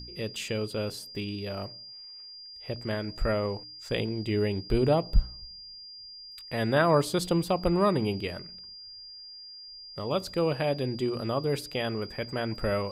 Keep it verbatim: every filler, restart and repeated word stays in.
It shows us the uh, Hitman Pro thing during boot up. And now our system's up and running again. Now let's go ahead and do another scan with Hitman Pro